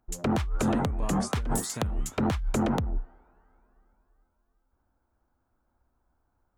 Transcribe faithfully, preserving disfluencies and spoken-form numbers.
Tigerbox demo sound.